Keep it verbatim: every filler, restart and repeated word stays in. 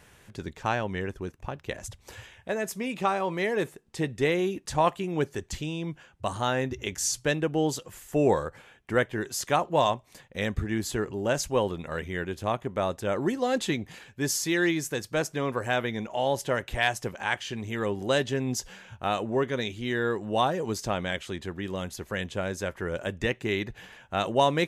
to the Kyle Meredith with podcast. And that's me, Kyle Meredith, today talking with the team behind Expendables four. Director Scott Waugh and producer Les Weldon are here to talk about uh, relaunching this series that's best known for having an all-star cast of action hero legends. Uh, we're going to hear why it was time actually to relaunch the franchise after a, a decade, uh, while making